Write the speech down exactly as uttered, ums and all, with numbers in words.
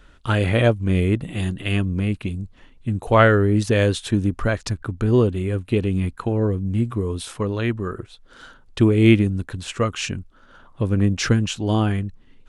I have made and am making inquiries as to the practicability of getting a corps of Negroes for laborers to aid in the construction of an entrenched line